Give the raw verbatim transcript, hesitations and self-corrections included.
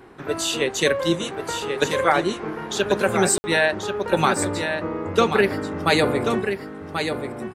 być cierpliwi, być wytrwali, że potrafimy sobie, że potrafimy sobie dobrych majowych, dobrych majowych dni.